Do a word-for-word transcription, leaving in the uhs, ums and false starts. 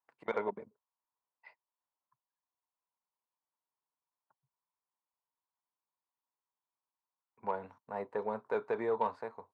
¿Qué me recomiendo? Bueno, ahí te cuento, te pido consejos.